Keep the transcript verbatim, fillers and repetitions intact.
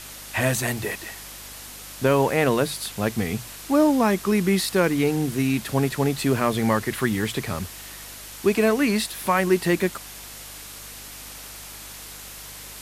has ended. Though analysts, like me, will likely be studying the twenty twenty-two housing market for years to come, we can at least finally take a